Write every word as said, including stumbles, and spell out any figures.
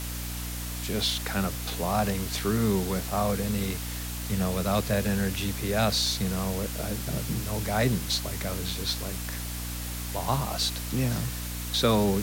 just kind of plodding through without any, you know, without that inner G P S, you know, with, I, I, no guidance. Like I was just like lost. Yeah. So